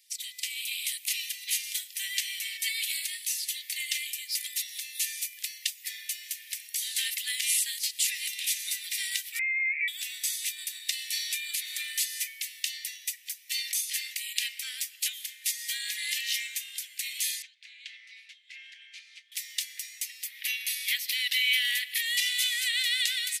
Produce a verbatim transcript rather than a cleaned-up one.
Yesterday I